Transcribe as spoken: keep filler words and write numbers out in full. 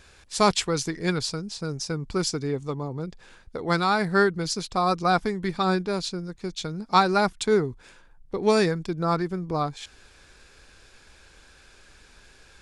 Such was the innocence and simplicity of the moment that when I heard Missus Todd laughing behind us in the kitchen, I laughed too, but William did not even blush.